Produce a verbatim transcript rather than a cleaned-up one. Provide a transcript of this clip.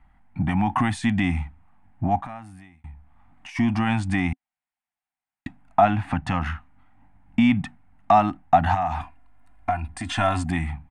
Democracy Day, Workers' Day, Children's Day, Al-Fitr, Eid al-Adha, and Teachers' Day.